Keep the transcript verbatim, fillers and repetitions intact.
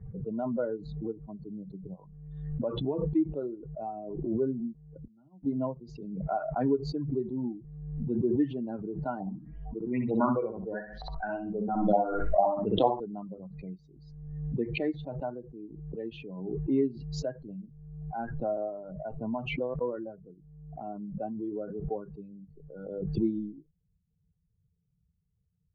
the numbers will continue to grow. But what people uh, will now be noticing, uh, I would simply do the division every time between the number of deaths and the number, uh, the total number of cases. The case fatality ratio is settling at a, at a much lower level um, than we were reporting uh, three